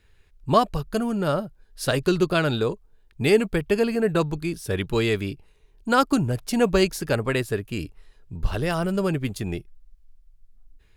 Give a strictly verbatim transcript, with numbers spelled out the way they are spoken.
మా పక్కన ఉన్న సైకిల్ దుకాణంలో నేను పెట్టగలిగిన డబ్బుకి సరిపోయేవి, నాకు నచ్చిన బైక్స్ కనపడేసరికి భలే ఆనందమనిపించింది.